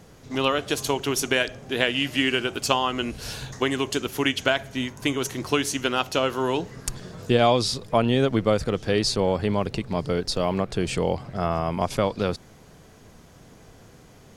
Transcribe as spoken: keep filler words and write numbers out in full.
Miller, just talk to us about how you viewed it at the time, and when you looked at the footage back, do you think it was conclusive enough to overrule? Yeah, I was. I knew that we both got a piece, or he might have kicked my boot, so I'm not too sure. Um, I felt there was